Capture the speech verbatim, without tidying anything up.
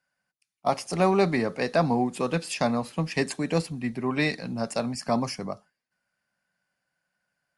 ათწლეულებია პეტა მოუწოდებს შანელს, რომ შეწყვიტოს მდიდრული ნაწარმის გამოშვება.